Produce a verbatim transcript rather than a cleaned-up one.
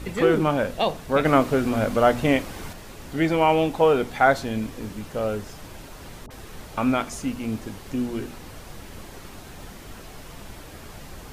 It clears my head. Oh. Working out clears my head, but I can't. The reason why I won't call it a passion is because I'm not seeking to do it